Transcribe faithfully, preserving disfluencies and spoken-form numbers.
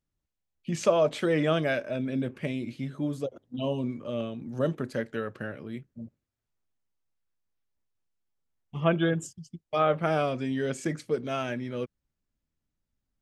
He saw Trae Young at, and in the paint. He who's like a known um, rim protector apparently. one hundred sixty-five pounds and you're a six foot nine. You know,